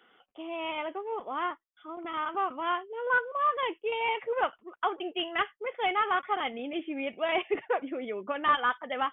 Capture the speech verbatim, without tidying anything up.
แกแล้วก็แบบว่าเขานะแบบว่าน่ารักมากอะแกคือแบบเอาจริงๆนะไม่เคยน่ารักขนาดนี้ในชีวิตเว้ยแบบอยู่ๆก็น่ารักเข้าใจปะ